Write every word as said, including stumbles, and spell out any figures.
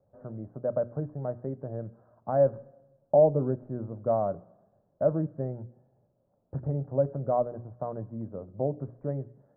for me, so that by placing my faith in him, I have all the riches of God. Everything pertaining to life and godliness is found in Jesus. Both the strength